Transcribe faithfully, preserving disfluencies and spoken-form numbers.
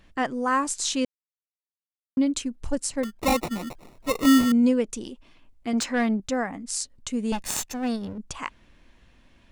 At last she into puts her judgment, her ingenuity, and her endurance to the extreme test.